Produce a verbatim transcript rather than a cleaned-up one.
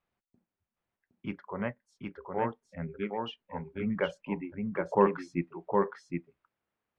It connects it the ports and village and Ringaskiddy to Cork City. To Cork City.